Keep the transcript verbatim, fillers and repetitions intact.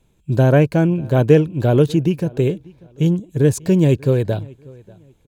ᱫᱟᱨᱟᱭᱠᱟᱱ ᱜᱟᱫᱮᱞ ᱜᱟᱞᱚᱪ ᱤᱫᱤ ᱠᱟᱛᱮ ᱤᱧ ᱨᱟᱹᱥᱠᱟᱹᱧ ᱟᱹᱭᱠᱟᱹᱣ ᱮᱫᱟ ᱾